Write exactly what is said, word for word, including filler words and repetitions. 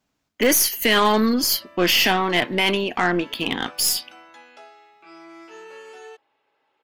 This films was shown at many Army camps.